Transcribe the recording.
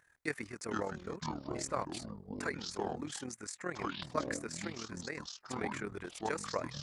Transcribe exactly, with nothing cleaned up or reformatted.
If he hits a wrong note, he stops, tightens or loosens the string and plucks the string with his nail to make sure that it's just right.